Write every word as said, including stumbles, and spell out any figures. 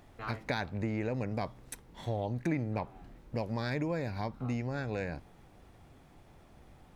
อากาศดีแล้วเหมือนแบบหอมกลิ่นแบบดอกไม้ด้วยอะครับดีมากเลยอะ